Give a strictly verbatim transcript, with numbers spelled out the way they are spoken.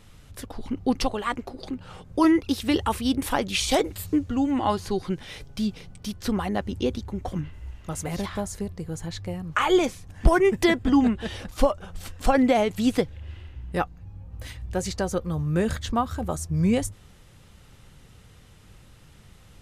Apfelkuchen und Schokoladenkuchen. Und ich will auf jeden Fall die schönsten Blumen aussuchen, die, die zu meiner Beerdigung kommen. Was wäre ja. das für dich? Was hast du gern? Alles. Bunte Blumen von, von der Wiese. Ja. Das ist das, was du noch möchtest machen. Was müsst